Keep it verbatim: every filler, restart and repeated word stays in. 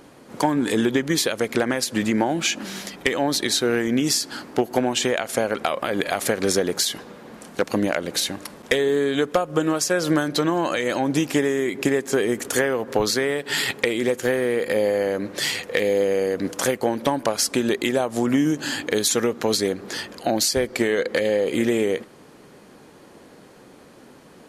Quand le début, c'est avec la messe du dimanche, et on ils se réunissent pour commencer à faire, à, à faire les élections, la première élection. Et le pape Benoît seize, maintenant, on dit qu'il est, qu'il est très reposé et il est très, euh, euh, très content parce qu'il il a voulu euh, se reposer. On sait qu'il euh, est